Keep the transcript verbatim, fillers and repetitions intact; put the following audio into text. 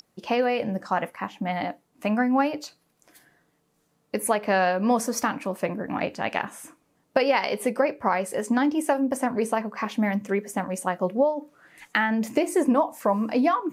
K weight and the Cardiff Cashmere fingering weight. It's like a more substantial fingering weight, I guess. But yeah, it's a great price. It's ninety-seven percent recycled cashmere and three percent recycled wool. And this is not from a yarn